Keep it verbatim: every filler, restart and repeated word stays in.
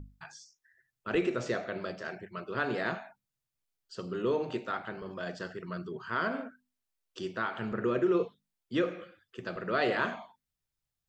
Mari kita siapkan bacaan firman Tuhan ya. Sebelum kita akan membaca firman Tuhan, kita akan berdoa dulu. Yuk, kita berdoa ya.